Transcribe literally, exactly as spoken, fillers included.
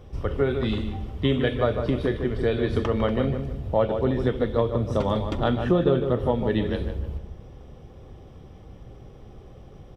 particularly the team led by the Chief Secretary Mister L V Subramaniam or the Police Lieutenant Gautam Sawang, I'm sure they will perform very well.